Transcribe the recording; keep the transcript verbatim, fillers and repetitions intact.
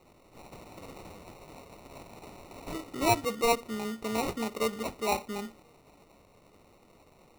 Лего Бэтмен кино смотреть бесплатно.